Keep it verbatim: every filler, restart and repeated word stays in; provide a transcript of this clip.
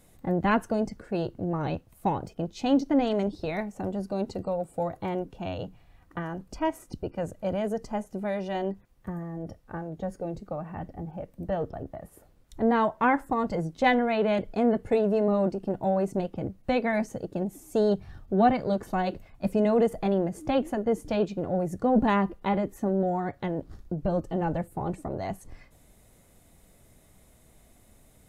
and that's going to create my font. You can change the name in here. So I'm just going to go for N K um, test because it is a test version, and I'm just going to go ahead and hit build like this. And now our font is generated in the preview mode. You can always make it bigger so you can see what it looks like. If you notice any mistakes at this stage, you can always go back, edit some more, and build another font from this.